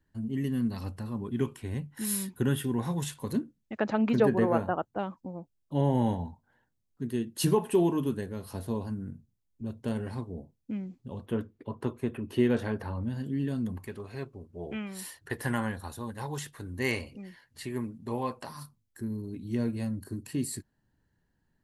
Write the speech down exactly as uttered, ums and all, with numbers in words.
한 일, 이 년 나갔다가 뭐 이렇게 음. 그런 식으로 하고 싶거든? 약간 근데 장기적으로 왔다 내가, 갔다. 어. 어, 근데 직업적으로도 내가 가서 한 몇 달을 하고, 음. 어쩔, 어떻게 좀 기회가 잘 닿으면 한 일 년 넘게도 해보고, 음. 베트남을 가서 이제 하고 싶은데, 음. 지금 너가 딱 그 이야기한 그 케이스,